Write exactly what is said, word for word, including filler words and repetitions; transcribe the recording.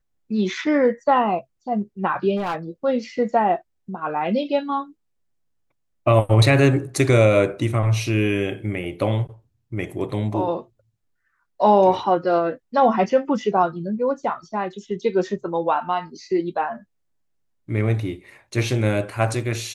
你是在在哪边呀？你会是在马来那边吗？呃，我们现在的这个地方是美东，美国东部。哦哦，对。好的，那我还真不知道，你能给我讲一下，就是这个是怎么玩吗？你是一般，没问题。就是呢，它这个是。